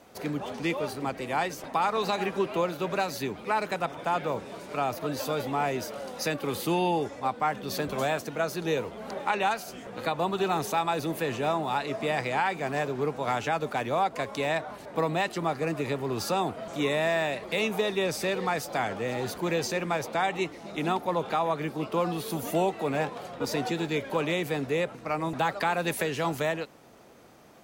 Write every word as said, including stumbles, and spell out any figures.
Que multiplica os materiais para os agricultores do Brasil. Claro que adaptado para as condições mais centro-sul, uma parte do centro-oeste brasileiro. Aliás, acabamos de lançar mais um feijão, a I P R Águia, né, do Grupo Rajado Carioca, que é, promete uma grande revolução, que é envelhecer mais tarde, é escurecer mais tarde e não colocar o agricultor no sufoco, né, no sentido de colher e vender para não dar cara de feijão velho.